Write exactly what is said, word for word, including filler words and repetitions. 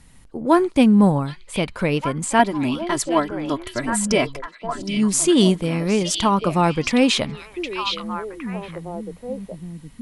"One thing more," said Craven suddenly, as Wharton looked for his stick. "You see, there is talk of arbitration."